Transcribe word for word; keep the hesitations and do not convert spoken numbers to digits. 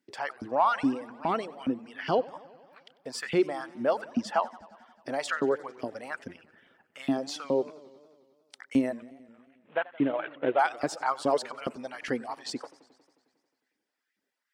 tight with Ronnie, and Ronnie wanted me to help him and said, hey, man, Melvin needs help. And I started working with Melvin Anthony. And so, and that, you know, as I, as I, was, I was coming up, and then I trained, obviously,